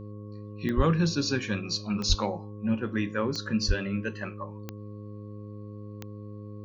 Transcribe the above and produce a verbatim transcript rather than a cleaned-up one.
He wrote his decisions on the score, notably those concerning the tempo.